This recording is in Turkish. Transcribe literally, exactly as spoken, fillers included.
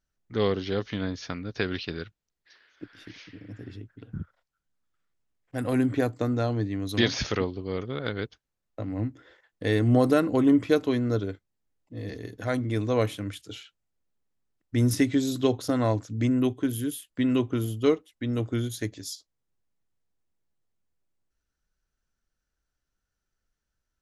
Doğru cevap Yunanistan'da. Tebrik ederim. Teşekkürler. Teşekkürler. Ben olimpiyattan devam edeyim o Bir zaman. sıfır oldu bu arada. Evet. Tamam. Ee, modern olimpiyat oyunları e, hangi yılda başlamıştır? bin sekiz yüz doksan altı, bin dokuz yüz, bin dokuz yüz dört, bin dokuz yüz sekiz.